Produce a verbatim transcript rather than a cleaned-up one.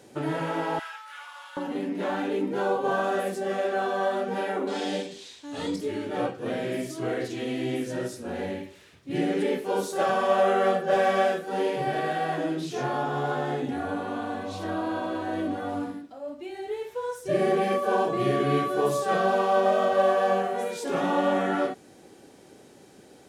Now in guiding the wise men on their way unto the place where Jesus lay, beautiful star of Bethlehem, shine on, shine on. Oh, beautiful star, beautiful, beautiful star, star of